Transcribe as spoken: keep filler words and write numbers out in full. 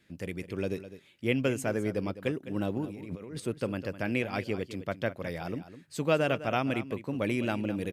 தெரிவித்துள்ளது. எண்பது சதவீத மக்கள் உணவு, எரிபொருள், சுத்தமற்ற தண்ணீர் ஆகியவற்றின் பற்றாக்குறையாலும் சுகாதார பராமரிப்புக்கும் வழியில்லாமலும்